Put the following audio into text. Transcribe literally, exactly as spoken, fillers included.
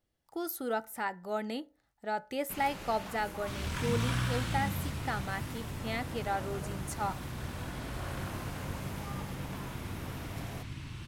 को सुरक्षा गर्ने र त्यसलाई कब्जा गर्ने टोली एउटा सिक्कामाथि फ्याँकेर रोजिन्छ।